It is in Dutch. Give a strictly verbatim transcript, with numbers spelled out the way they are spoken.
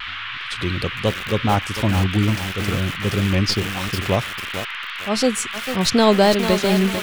Dat soort dingen. Dat, dat, dat maakt het gewoon heel boeiend. Dat er, dat er een mens zit achter de klacht. Was het al snel duidelijk dat jij niet